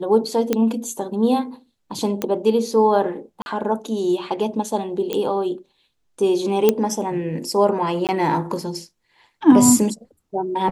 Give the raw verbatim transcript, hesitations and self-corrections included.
الويب سايت اللي ممكن تستخدميها عشان تبدلي صور، تحركي حاجات مثلا بالاي اي، تجنريت مثلا صور معينة او قصص. اه. بس مش